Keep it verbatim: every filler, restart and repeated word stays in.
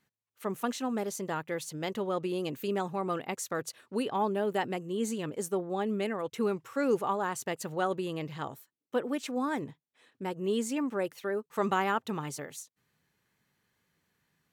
From functional medicine doctors to mental well-being and female hormone experts, we all know that magnesium is the one mineral to improve all aspects of well-being and health. But which one? Magnesium Breakthrough from Bioptimizers.